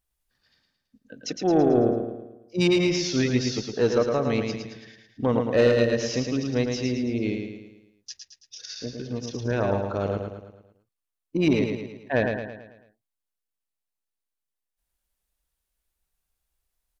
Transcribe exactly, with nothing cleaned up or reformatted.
Tipo, isso, isso, exatamente. Mano, é simplesmente, simplesmente surreal, cara. E, é,